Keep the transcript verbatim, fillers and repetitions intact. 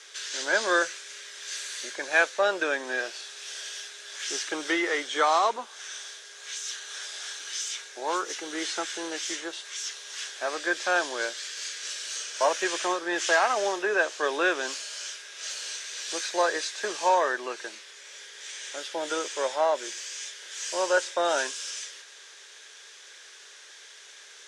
Remember, you can have fun doing this. This can be a job, or it can be something that you just have a good time with. A lot of people come up to me and say, I don't want to do that for a living. Looks like it's too hard looking. I just want to do it for a hobby. Well, that's fine.